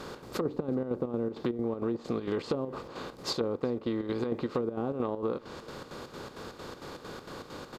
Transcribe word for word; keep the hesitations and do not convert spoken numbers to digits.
first-time marathoners, being one recently yourself. So thank you, thank you for that and all the